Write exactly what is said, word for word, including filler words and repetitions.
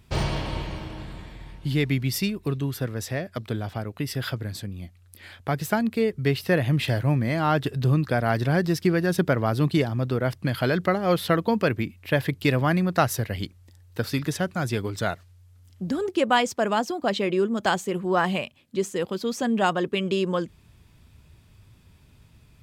ये BBC Urdu service है। अब्दुल्ला फारूकी से खबरें सुनिए। पाकिस्तान के बेशतर अहम शहरों में आज धुंध का राज रहा, जिसकी वजह से परवाज़ों की आमद और रफ्त में खलल पड़ा और सड़कों पर भी ट्रैफिक की रवानी मुतासर रही। तफसील के साथ नाजिया गुलजार। धुंध के बाइस परवाज़ों का शेड्यूल मुतासर हुआ है, जिससे खुसूसन रावलपिंडी, मुल्तान,